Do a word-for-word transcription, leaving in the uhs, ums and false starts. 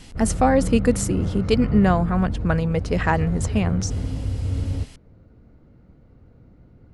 As far as he could see, he didn't know how much money Mitya had in his hands.